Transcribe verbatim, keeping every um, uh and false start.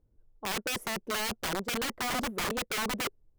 Auto சீட்ல பஞ்செல்லாம் காஞ்சு வெளியே தொங்குது.